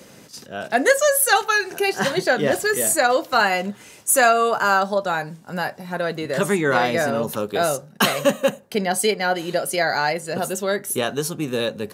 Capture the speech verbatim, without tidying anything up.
Uh, and this was so fun. Okay, let me show you. Yeah, this was yeah. so fun. So, uh, hold on. I'm not, how do I do this? Cover your there eyes and it'll focus. Oh, okay. Can y'all see it now that you don't see our eyes? Is that how this works? Yeah, this will be the, the